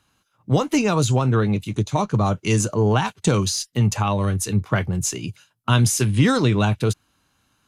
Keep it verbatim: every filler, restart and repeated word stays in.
One thing I was wondering if you could talk about is lactose intolerance in pregnancy. I'm severely lactose